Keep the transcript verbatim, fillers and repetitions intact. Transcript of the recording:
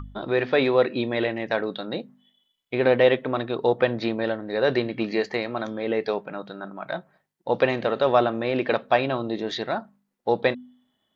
Verify your email అనేది అడుగుతుంది. ఇక్కడ డైరెక్ట్ మనకి ఓపెన్ జీమెయిల్ అని ఉంది కదా, దీన్ని క్లిక్ చేస్తే మన మెయిల్ అయితే ఓపెన్ అవుతుంది అనమాట. ఓపెన్ అయిన తర్వాత వాళ్ళ మెయిల్ ఇక్కడ పైన ఉంది చూసిరా, ఓపెన్